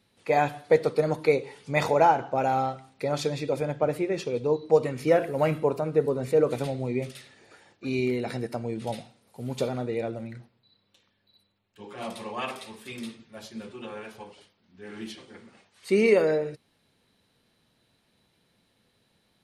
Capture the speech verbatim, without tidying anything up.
qué aspectos tenemos que mejorar para que no se den situaciones parecidas y sobre todo potenciar, lo más importante, potenciar lo que hacemos muy bien. Y la gente está muy, vamos, con muchas ganas de llegar el domingo. Toca aprobar por fin la asignatura de lejos del Beach Soccer. Sí, eh,